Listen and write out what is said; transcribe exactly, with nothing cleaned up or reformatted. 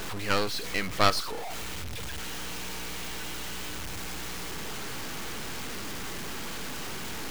refugiados en Pasco.